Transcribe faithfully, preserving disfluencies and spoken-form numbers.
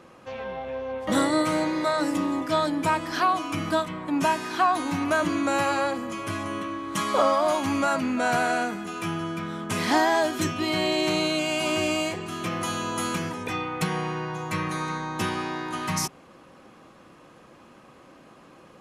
Mama, I'm going back home, going back home, Mama. Oh, Mama, where have you been?